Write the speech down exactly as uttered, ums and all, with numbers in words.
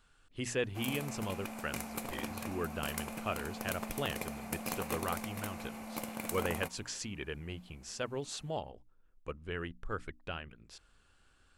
He said he and some other friends of his, who were diamond cutters, had a plant in the midst of the Rocky Mountains, where they had succeeded in making several small, but very perfect diamonds.